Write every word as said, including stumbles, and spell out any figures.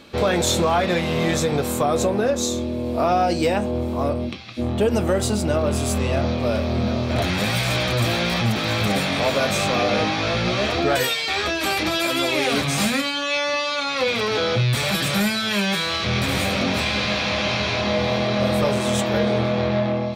Playing slide, are you using the fuzz on this? Uh, yeah. Uh, during the verses, no, it's just the amp, but, you know, all that slide. Right. And the leads.